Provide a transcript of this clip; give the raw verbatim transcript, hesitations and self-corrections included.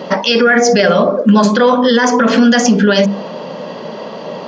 Edwards Bello mostró las profundas influencias